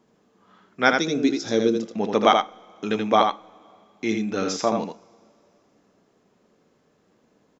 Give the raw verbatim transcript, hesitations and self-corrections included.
Nothing beats having murtabak lemang in the summer.